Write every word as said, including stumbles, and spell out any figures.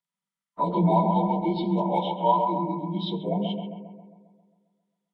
Automaten haben das in der Aussprache oder in Lissabon.